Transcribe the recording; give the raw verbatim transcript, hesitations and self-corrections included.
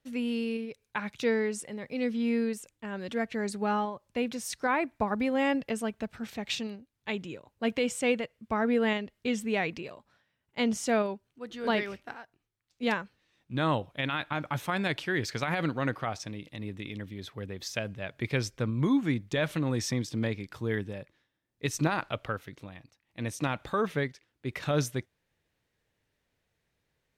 the actors in their interviews, um, the director as well, they've described Barbieland as like the perfection ideal. Like they say that Barbieland is the ideal. And so... Would you like, agree with that? Yeah. No. And I, I find that curious because I haven't run across any, any of the interviews where they've said that, because the movie definitely seems to make it clear that it's not a perfect land. And it's not perfect because the